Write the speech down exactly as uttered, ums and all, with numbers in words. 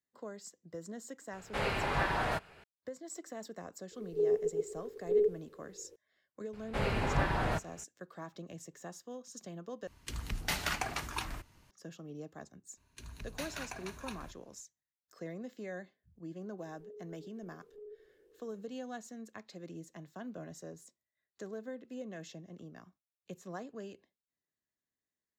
course, Business Success Without Business Success Without Social Media is a self-guided mini-course where you'll learn the step process for crafting a successful, sustainable social media presence. The course has three core modules: clearing the fear, weaving the web, and making the map, full of video lessons, activities, and fun bonuses, delivered via Notion and email. It's lightweight,